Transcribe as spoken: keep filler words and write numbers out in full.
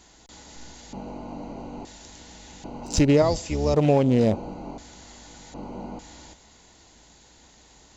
сериал филармония